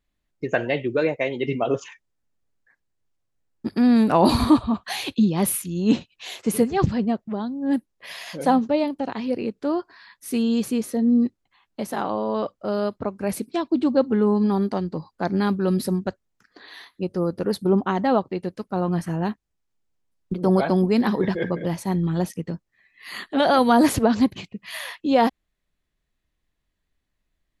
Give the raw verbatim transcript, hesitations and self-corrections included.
seasonnya juga ya kayaknya jadi males. Mm, oh, iya sih. Seasonnya banyak banget. Sampai yang terakhir itu si season S A O eh, progresifnya aku juga belum nonton tuh karena belum sempet gitu. Terus belum ada waktu itu tuh kalau nggak salah. Bukan. Ditunggu-tungguin ah udah kebablasan, males gitu. Heeh, males banget gitu. Iya,